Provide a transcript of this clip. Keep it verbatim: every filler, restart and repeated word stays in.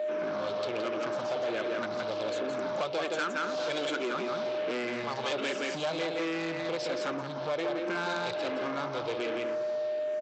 Todos los que hacen falta ya han empezado a subir. ¿Cuántos están? Tenemos aquí hoy. Eh, más o menos. Comerciales de empresas estamos en cuarenta, estamos hablando de